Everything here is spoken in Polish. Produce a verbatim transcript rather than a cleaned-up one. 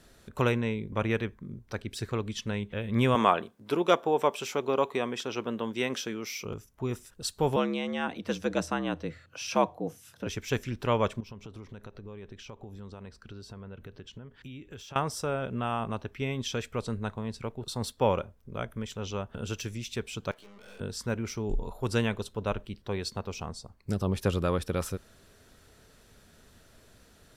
kolejnej bariery takiej psychologicznej nie łamali. Druga połowa przyszłego roku, ja myślę, że będą większy już wpływ spowolnienia i też wygasania tych szoków, które się przefiltrować muszą przez różne kategorie tych szoków związanych z kryzysem energetycznym i szanse na, na te pięć do sześciu procent na koniec roku są spore. Tak? Myślę, że rzeczywiście przy takim scenariuszu chłodzenia gospodarki to jest na to szansa. No to myślę, że dałeś teraz